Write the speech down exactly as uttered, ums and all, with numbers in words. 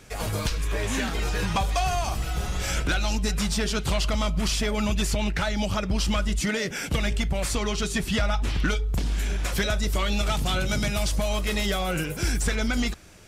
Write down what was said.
Baba, la langue des D J, je tranche comme un boucher. Au nom du son de Kai, mon halbouche m'a titulé. Ton équipe en solo, je suis fier à la... Le... Fais la diff en une rafale, me mélange pas au guinéal. C'est le même micro.